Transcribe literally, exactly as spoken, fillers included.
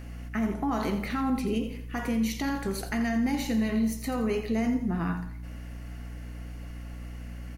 Ein Ort im County hat den Status einer National Historic Landmark.